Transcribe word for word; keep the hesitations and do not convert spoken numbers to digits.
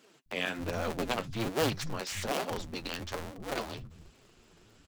And uh, within a few weeks, my cells began to really